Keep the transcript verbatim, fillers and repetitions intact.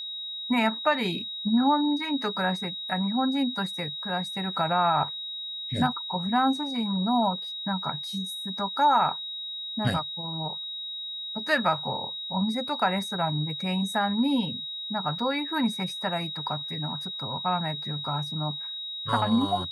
ね、やっぱり日本人と暮らして、あ、日本人として暮らしてるから、はい。なんかこう、フランス人のき、なんか気質とか、なんかはい。こう、例えばこう、お店とかレストランで店員さんに、なんかどういうふうに接したらいいとかっていうのはちょっとわからないというか、その、なんか日本ああ、